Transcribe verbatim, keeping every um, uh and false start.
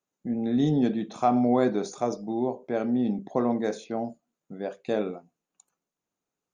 Une ligne du tramway de Strasbourg permit une prolongation vers Kehl.